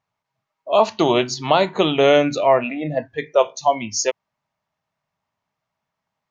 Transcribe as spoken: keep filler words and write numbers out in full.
Afterwards, Michael learns Arlene had picked up Tommy several